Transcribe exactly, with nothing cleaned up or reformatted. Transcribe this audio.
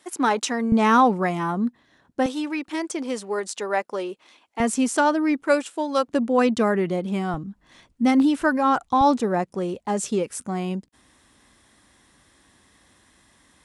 "It's my turn now, Ram." But he repented his words directly, as he saw the reproachful look the boy darted at him. Then he forgot all directly, as he exclaimed,